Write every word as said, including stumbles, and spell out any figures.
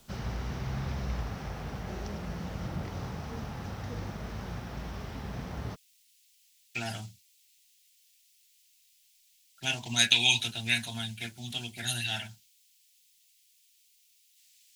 Claro, claro, como de tu gusto también, como en qué punto lo quieras dejar.